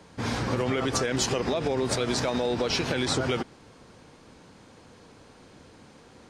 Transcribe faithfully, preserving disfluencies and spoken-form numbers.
რომლებიც ემსხვერპლა ბოლო წლების განმავლობაში ხელისუფლების